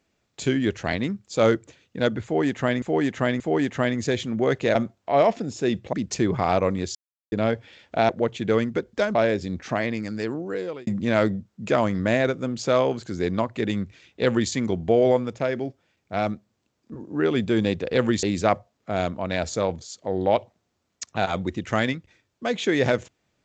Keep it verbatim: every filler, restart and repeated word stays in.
to your training. So, you know, before your training, for your training, for your training session workout, um, I often see be too hard on yourself, you know, uh, what you're doing, but don't players in training and they're really, you know, going mad at themselves because they're not getting every single ball on the table. Um, really do need to every ease up um, on ourselves a lot uh, with your training. Make sure you have